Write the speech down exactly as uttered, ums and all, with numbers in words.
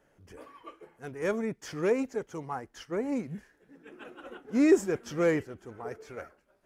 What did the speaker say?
And every traitor to my trade is a traitor to my trade.